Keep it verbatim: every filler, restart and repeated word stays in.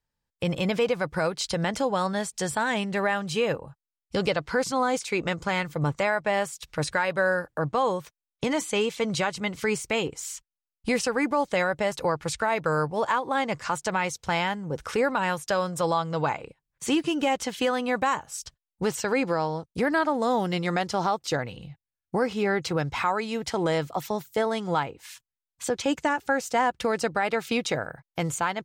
an innovative approach to mental wellness designed around you. You'll get a personalized treatment plan from a therapist, prescriber, or both in a safe and judgment-free space. Your Cerebral therapist or prescriber will outline a customized plan with clear milestones along the way, so you can get to feeling your best. With Cerebral, you're not alone in your mental health journey. We're here to empower you to live a fulfilling life. So take that first step towards a brighter future and sign up